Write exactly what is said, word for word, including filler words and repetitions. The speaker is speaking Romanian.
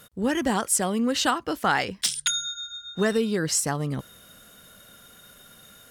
What about selling with Shopify? Whether you're selling a